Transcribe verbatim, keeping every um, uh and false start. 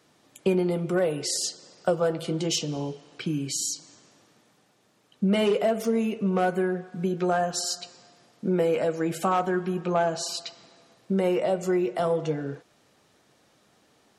in an embrace of unconditional peace. May every mother be blessed. May every father be blessed. May every elder